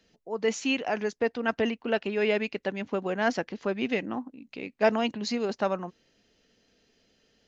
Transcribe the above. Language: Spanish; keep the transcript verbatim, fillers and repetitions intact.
o decir al respecto una película que yo ya vi que también fue buenaza, que fue Vive, ¿no? Y que ganó inclusive, estaba no-